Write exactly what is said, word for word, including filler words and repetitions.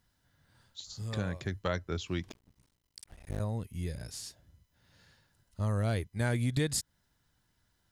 So, kind of kick back this week. Hell yes. All right. Now, you did